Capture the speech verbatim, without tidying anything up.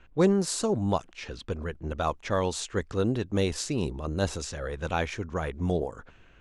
When so much has been written about Charles Strickland, it may seem unnecessary that I should write more.